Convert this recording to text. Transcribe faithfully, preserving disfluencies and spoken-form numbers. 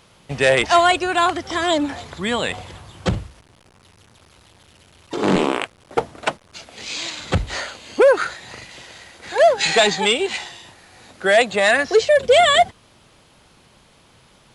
date. Oh, I do it all the time. Really? Woo! Woo! You guys meet? Greg, Janice? We sure did.